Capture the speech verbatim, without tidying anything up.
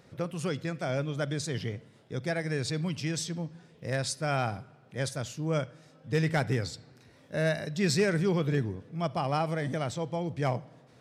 Tantos oitenta anos da B C G. Eu quero agradecer muitíssimo esta, esta sua delicadeza. É, dizer, viu, Rodrigo, uma palavra em relação ao Paulo Pial.